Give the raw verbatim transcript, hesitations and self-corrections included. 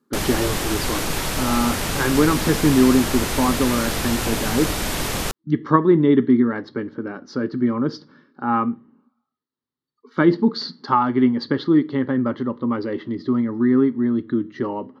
got Jay onto this one. Uh, and when I'm testing the audience with a five dollars ad spend per day, you probably need a bigger ad spend for that. So to be honest, um, Facebook's targeting, especially campaign budget optimization, is doing a really, really good job